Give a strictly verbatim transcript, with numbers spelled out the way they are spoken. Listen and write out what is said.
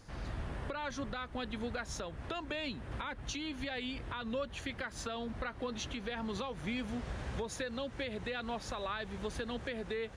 para ajudar com a divulgação. Também ative aí a notificação para quando estivermos ao vivo, você não perder a nossa live, você não perder